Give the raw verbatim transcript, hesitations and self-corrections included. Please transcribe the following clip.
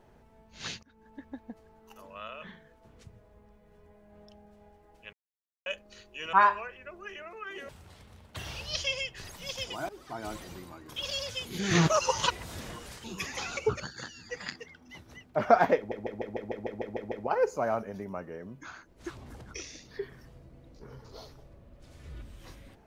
Hello? You know ah. what? You know what? You know what? You know what? Why is Kyan ending my game? Hey, wait, wait, wait, wait, wait, wait, wait, wait. Why is Sion ending my game?